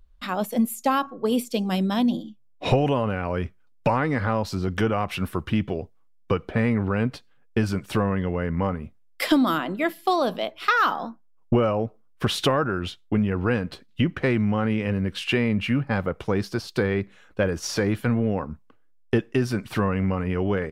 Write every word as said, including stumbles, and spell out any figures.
house and stop wasting my money. Hold on, Allie. Buying a house is a good option for people, but paying rent isn't throwing away money. Come on, you're full of it. How? Well, for starters, when you rent, you pay money and in exchange you have a place to stay that is safe and warm. It isn't throwing money away.